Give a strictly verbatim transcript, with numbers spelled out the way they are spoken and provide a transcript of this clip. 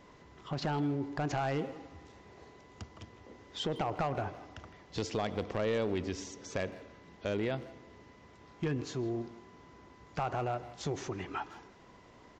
好像刚才所祷告的 ，Just like the prayer we just said earlier. 愿主大大的祝福你们。